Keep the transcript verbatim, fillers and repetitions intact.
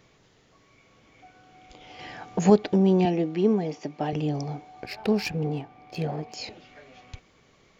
Вот у меня любимая заболела, что же мне делать?